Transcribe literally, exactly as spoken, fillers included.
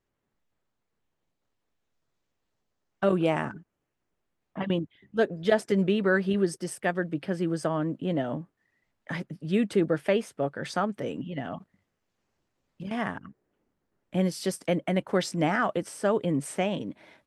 Oh, yeah. I mean, look, Justin Bieber, he was discovered because he was on, you know, I- YouTube or Facebook or something, you know. Yeah. And it's just and and of course now it's so insane.